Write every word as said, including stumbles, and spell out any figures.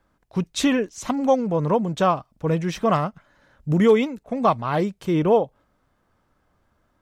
구칠삼공 번으로 문자 보내주시거나 무료인 콩과 마이케이로